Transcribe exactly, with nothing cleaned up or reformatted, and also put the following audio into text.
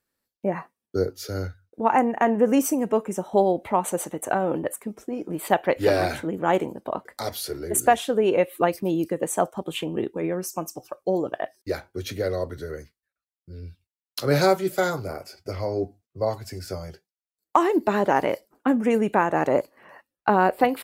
Yeah. But uh, well, and and releasing a book is a whole process of its own that's completely separate yeah, from actually writing the book. Absolutely. Especially if, like me, you go the self-publishing route where you're responsible for all of it. Yeah, which again I'll be doing. Mm. I mean, how have you found that, the whole marketing side? I'm bad at it. I'm really bad at it. Uh, thankfully,